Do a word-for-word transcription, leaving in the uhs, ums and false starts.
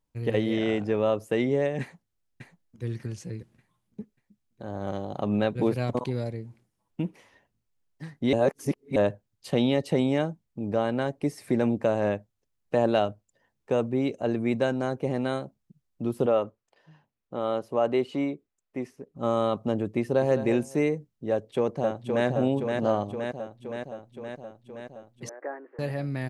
क्या अरे ये यार, जवाब सही है? बिल्कुल सही। हाँ, अब मैं चलो फिर पूछता आपकी बारी। हूँ। ये हर किसी का है। छैया छैया गाना किस फिल्म का है? पहला, कभी अलविदा ना कहना। दूसरा, अ, स्वदेशी। तीस अ, अपना जो तीसरा है, तीसरा है, दिल से। या या चौथा, मैं चौथा हूँ मैं ना। हूँ मैं था मैं था मैं था। इसका आंसर है मैं